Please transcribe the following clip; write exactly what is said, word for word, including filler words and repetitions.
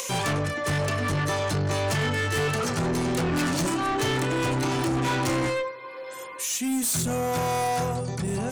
She saw the